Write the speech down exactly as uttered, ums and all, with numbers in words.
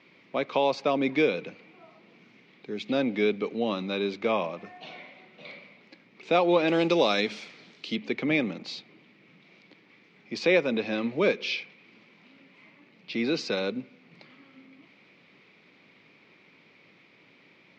Why callest thou me good? There is none good but one, that is God. If thou wilt enter into life, keep the commandments. He saith unto him, Which? Jesus said,